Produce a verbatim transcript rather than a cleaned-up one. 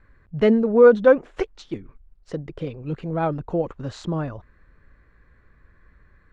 "Then the words don't fit you," said the king, looking round the court with a smile.